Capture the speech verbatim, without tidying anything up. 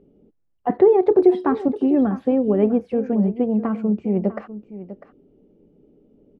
啊，对呀，这不就是大数据嘛？所以我的意思就是说，你最近大数据的看。